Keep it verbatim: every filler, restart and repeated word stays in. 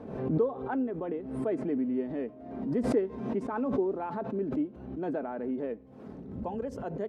दो अन्य बड़े फैसले भी लिए हैं जिससे किसानों को राहत मिलती नजर आ रही है। कांग्रेस अध्यक्ष